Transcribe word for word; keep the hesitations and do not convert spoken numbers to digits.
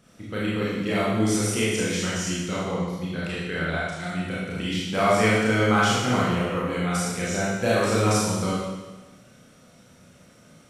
Itt pedig, hogy ugye a húsz az kétszer is megszívta, pont mind a két példát említetted is, de azért mások nem annyira problémáztak ezen, de Rosell azt mondta,